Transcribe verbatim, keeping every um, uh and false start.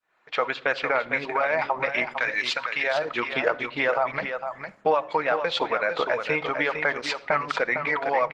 चौबीस पैसे अर्निंग हुआ है, हमने एक ट्रांजेक्शन किया है जो कि अभी किया था हमने, वो आपको यहाँ पे शो कर रहा है। तो ऐसे ही जो भी आप ट्रांजेक्शन करेंगे वो आप